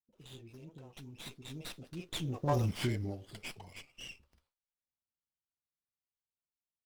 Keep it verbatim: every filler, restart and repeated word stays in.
És evident que els municipis més petits no poden fer moltes coses.